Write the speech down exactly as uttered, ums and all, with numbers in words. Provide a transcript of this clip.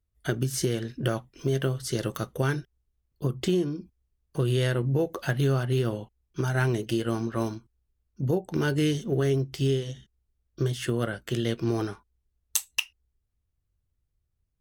abicel dok mito cito ka kwan, otim oyero buk aryo aryo ma rangigi rom rom. Buk magi weng tye me cura ki leb munu.